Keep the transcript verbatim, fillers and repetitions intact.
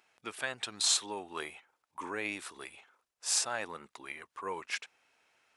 The phantom slowly, gravely, silently approached.